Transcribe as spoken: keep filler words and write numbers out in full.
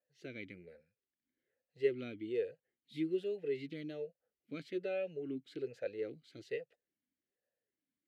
जागायदोंमोन। जेब्ला बियो जिगुजौ ब्रैजिदाइन आव वासेदा मुलुगसोलोंसालियाव सासे